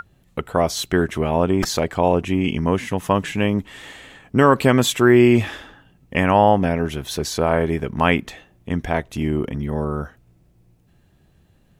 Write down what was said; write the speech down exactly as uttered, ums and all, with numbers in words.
across spirituality, psychology, emotional functioning, neurochemistry, and all matters of society that might impact you and your